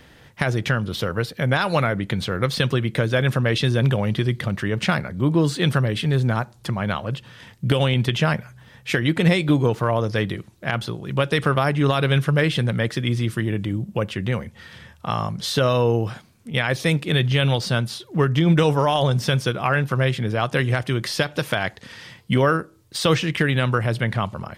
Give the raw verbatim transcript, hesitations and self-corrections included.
has a terms of service, and that one I'd be concerned of simply because that information is then going to the country of China. Google's information is not, to my knowledge, going to China. Sure, you can hate Google for all that they do, absolutely, but they provide you a lot of information that makes it easy for you to do what you're doing. Um, so, yeah, I think in a general sense, we're doomed overall in the sense that our information is out there. You have to accept the fact your Social Security number has been compromised.